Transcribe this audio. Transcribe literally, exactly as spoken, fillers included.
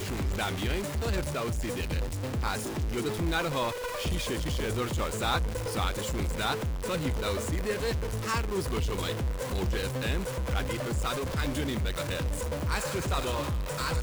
شانزده بیایم تا هفده و سی دقیقه. پس یادتون نره ها، شش شش هزار و چهارصد ساعت شانزده تا هفده و سی دقیقه هر روز با شماییم. موج اف ام ردیف صد و پنج و نیم مگاهرتز. عصر صبا